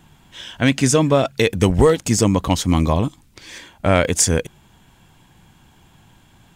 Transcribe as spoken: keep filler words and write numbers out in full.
I mean, Kizomba, the word Kizomba comes from Angola. Uh, it's a